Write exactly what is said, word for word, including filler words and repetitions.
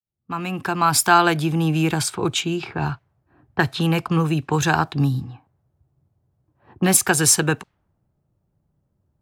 Maminka má stále divný výraz v očích a tatínek mluví pořád míň. Dneska ze sebe